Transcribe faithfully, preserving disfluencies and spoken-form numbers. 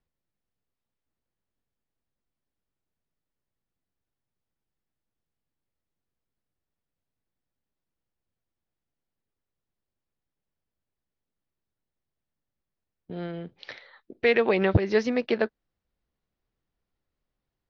Mm, pero bueno, pues yo sí me quedo